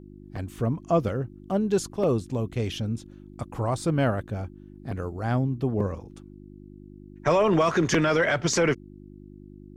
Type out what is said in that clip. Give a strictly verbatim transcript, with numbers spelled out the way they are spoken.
and from other, undisclosed locations across America and around the world. Hello and welcome to another episode of